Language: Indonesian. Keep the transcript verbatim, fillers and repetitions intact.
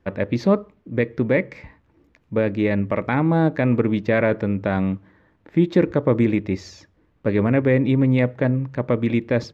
Episode back to back. Bagian pertama akan berbicara tentang future capabilities. Bagaimana B N I menyiapkan kapabilitas